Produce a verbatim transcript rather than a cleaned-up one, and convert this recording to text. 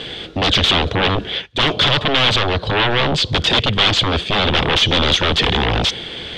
Metrics are important. Don't compromise on your core runs, but take advice from the field about what should be those rotating runs.